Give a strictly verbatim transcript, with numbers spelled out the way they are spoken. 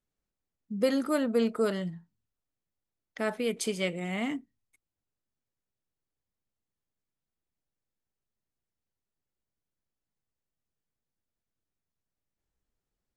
बिल्कुल बिल्कुल। काफी अच्छी जगह है।